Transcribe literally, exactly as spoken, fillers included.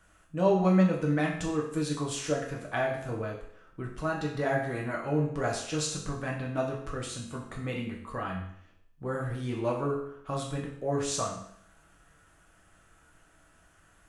No woman of the mental or physical strength of Agatha Webb would plant a dagger in her own breast just to prevent another person from committing a crime, were he lover, husband, or son.